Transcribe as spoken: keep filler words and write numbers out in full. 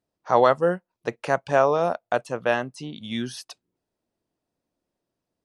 However, the Cappella Attavanti used